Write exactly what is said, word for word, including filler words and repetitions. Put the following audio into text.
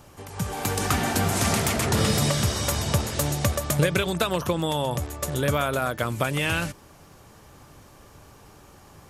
Le preguntamos cómo le va la campaña.